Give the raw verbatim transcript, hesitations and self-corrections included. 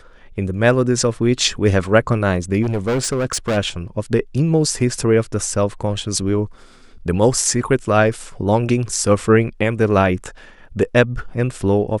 in the melodies of which we have recognized the universal expression of the inmost history of the self-conscious will, the most secret life, longing, suffering, and delight, the ebb and flow of